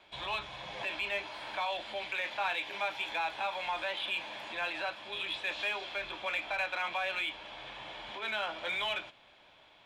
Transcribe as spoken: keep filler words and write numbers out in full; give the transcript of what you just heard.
Lot se vine ca o completare. Când va fi gata, vom avea și finalizat fuzul și S F-ul pentru conectarea tramvaiului până în nord.